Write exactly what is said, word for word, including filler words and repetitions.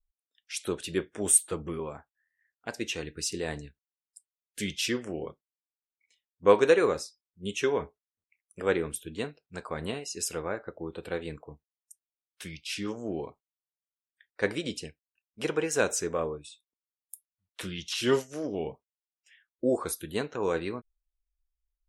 «Чтоб тебе пусто было», — отвечали поселяне. «Ты чего?» «Благодарю вас. Ничего», — говорил им студент, наклоняясь и срывая какую-то травинку. «Ты чего?» «Как видите, гербаризацией балуюсь». «Ты чего?» Ухо студента уловило